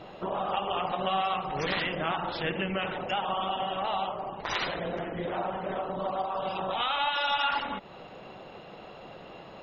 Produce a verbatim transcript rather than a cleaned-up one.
الله الله وين أحسن مختار